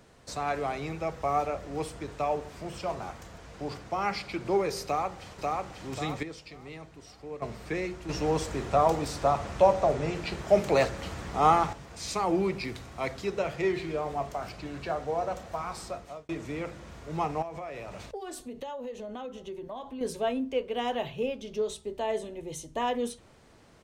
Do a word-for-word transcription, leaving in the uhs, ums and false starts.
Necessário ainda para o hospital funcionar. Por parte do Estado, Estado, os investimentos foram feitos, o hospital está totalmente completo. A saúde aqui da região, a partir de agora, passa a viver uma nova era. O Hospital Regional de Divinópolis vai integrar a rede de hospitais universitários